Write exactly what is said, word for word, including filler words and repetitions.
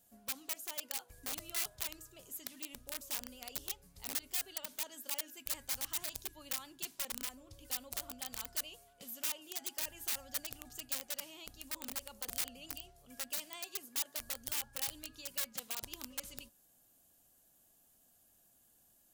बम बरसाएगा। New York times में इससे जुड़ी रिपोर्ट सामने आई है। अमेरिका भी लगातार इजराइल से कहता रहा है कि वो ईरान के परमाणु ठिकानों पर हमला ना करे। इजरायली अधिकारी सार्वजनिक रूप से कहते रहे हैं कि वो हमले का बदला लेंगे। उनका कहना है कि इस बार का बदला अप्रैल में किए गए जवाबी हमले से भी